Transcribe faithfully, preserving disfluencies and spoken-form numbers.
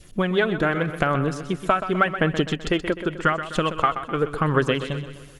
When young Diamond found this, he thought he might venture to take up the drop shuttlecock of the conversation.